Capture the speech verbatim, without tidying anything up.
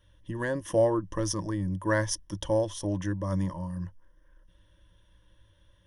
He ran forward presently and grasped the tall soldier by the arm.